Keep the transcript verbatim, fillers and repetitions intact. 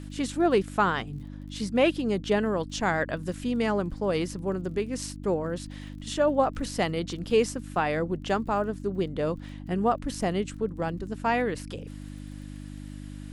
She's really fine. She's making a general chart of the female employees of one of the biggest stores to show what percentage, in case of fire, would jump out of the window and what percentage would run to the fire escape.